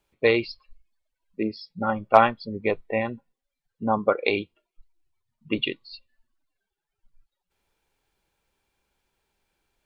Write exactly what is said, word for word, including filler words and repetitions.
paste this nine times and you get ten number eight digits.